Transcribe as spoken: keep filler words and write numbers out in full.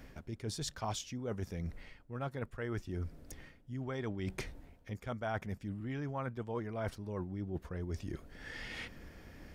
because this costs you everything. We're not going to pray with you. You wait a week and come back, and if you really want to devote your life to the Lord, we will pray with you.